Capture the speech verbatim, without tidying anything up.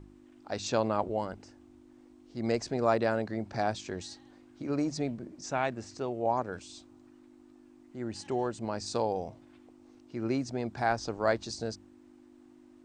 I shall not want. He makes me lie down in green pastures. He leads me beside the still waters. He restores my soul. He leads me in paths of righteousness